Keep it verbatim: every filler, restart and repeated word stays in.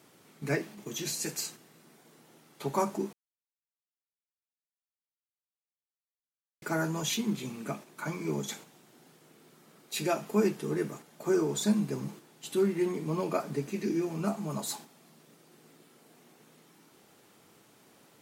だいごじゅっ節、とかくからの信心が寛容者。血が肥えておれば声をせんでも一人でにものができるようなものぞ。